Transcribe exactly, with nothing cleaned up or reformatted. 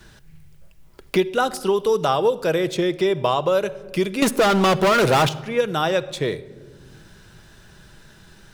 કેટલાક સ્ત્રોતો દાવો કરે છે કે બાબર કિર્ગિસ્તાનમાં પણ રાષ્ટ્રીય નાયક છે.